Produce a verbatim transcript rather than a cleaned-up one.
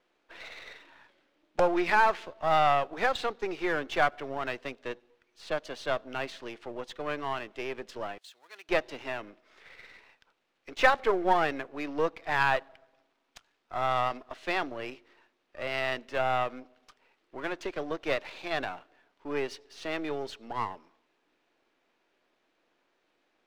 Well, we have uh, we have something here in chapter one, I think, that sets us up nicely for what's going on in David's life. So we're going to get to him. In chapter one, we look at um, a family, and um, we're going to take a look at Hannah, who is Samuel's mom.